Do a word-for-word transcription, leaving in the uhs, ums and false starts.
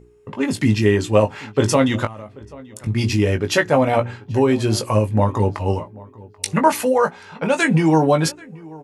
I believe it's B G A as well, but it's on Yucata, B G A. But check that one out, Voyages of Marco Polo. Number four, another newer one is